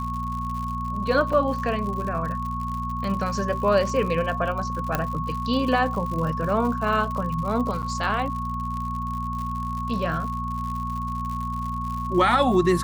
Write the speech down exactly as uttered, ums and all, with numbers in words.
yo no puedo buscar en Google ahora. Entonces le puedo decir, mira, una paloma se prepara con tequila, con jugo de toronja, con limón, con sal. Y ya. ¡Wow!